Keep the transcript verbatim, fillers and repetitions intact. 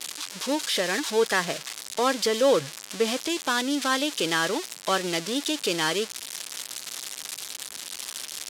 भूक्षरण होता है और जलोढ़ बहते पानी वाले किनारों और नदी के किनारे